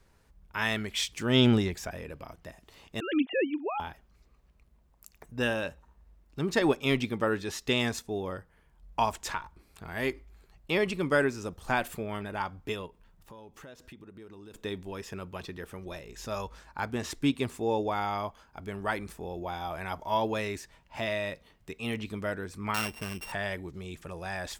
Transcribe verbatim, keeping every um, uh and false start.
I am extremely excited about that. And let me tell you why. The let me tell you what Energy Converters just stands for off top. All right. Energy Converters is a platform that I built for oppressed people to be able to lift their voice in a bunch of different ways. So I've been speaking for a while, I've been writing for a while, and I've always had the Energy Converters moniker and tag with me for the last